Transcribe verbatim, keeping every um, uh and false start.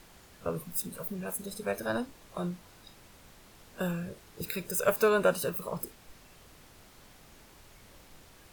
glaube ich, mit ziemlich offenem Herzen durch die Welt renne. Und äh, ich krieg des Öfteren dadurch einfach auch